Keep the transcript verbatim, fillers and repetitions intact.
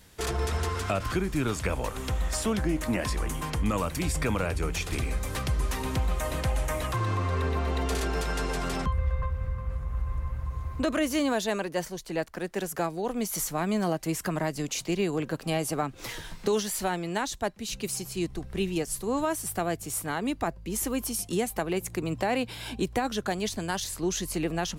Открытый разговор с Ольгой Князевой на Латвийском радио четыре. Добрый день, уважаемые радиослушатели. Открытый разговор вместе с вами на Латвийском радио четыре. Ольга Князева. Тоже с вами наши подписчики в сети YouTube. Приветствую вас. Оставайтесь с нами, подписывайтесь и оставляйте комментарии. И также, конечно, наши слушатели в нашем